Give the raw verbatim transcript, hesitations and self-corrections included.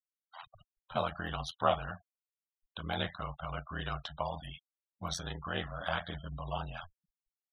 Pellegrino's brother, Domenico Pellegrino Tibaldi, was an engraver active in Bologna.